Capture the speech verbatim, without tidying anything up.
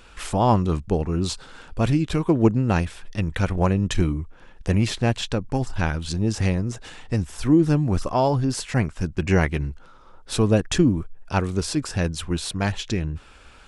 fond of boulders, but he took a wooden knife and cut one in two. Then he snatched up both halves in his hands and threw them with all his strength at the dragon, so that two out of the six heads were smashed in.